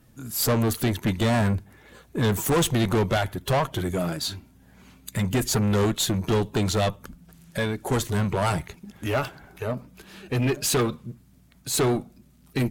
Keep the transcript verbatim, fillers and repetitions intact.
some of those things began, and it forced me to go back to talk to the guys and get some notes and build things up, and of course, then Black. Yeah, yeah. And th- so, so in